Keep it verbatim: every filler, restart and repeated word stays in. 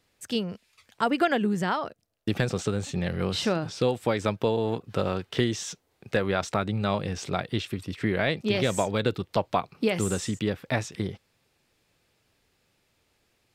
asking, are we going to lose out? Depends on certain scenarios. Sure. So, for example, the case that we are studying now is like age fifty-three, right? Yes. Thinking about whether to top up yes. to the C P F S A.